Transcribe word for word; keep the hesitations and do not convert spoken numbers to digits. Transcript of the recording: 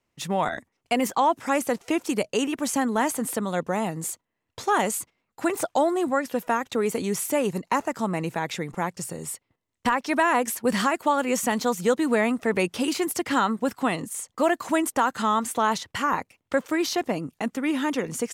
more. And is all priced at fifty to eighty percent less than similar brands. Plus, Quince only works with factories that use safe and ethical manufacturing practices. Pack your bags with high-quality essentials you'll be wearing for vacations to come with Quince. Go to quince.com slash pack for free shipping and three sixty-five